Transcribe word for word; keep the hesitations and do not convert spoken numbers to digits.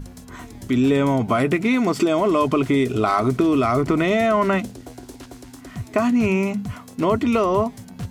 పిల్లేమో బయటకి, ముసలేమో లోపలికి లాగుతూ లాగుతూనే ఉన్నాయి. కానీ నోటిలో